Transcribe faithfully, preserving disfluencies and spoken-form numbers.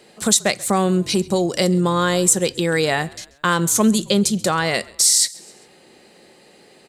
pushback from people in my sort of area um, from the anti-diet